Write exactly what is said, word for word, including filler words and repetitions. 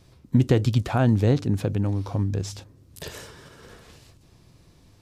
mit der digitalen Welt in Verbindung gekommen bist?